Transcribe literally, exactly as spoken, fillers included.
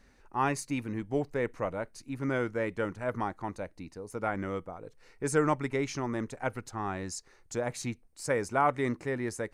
I, Stephen, who bought their product, even though they don't have my contact details, that I know about it, is there an obligation on them to advertise, to actually say as loudly and clearly as they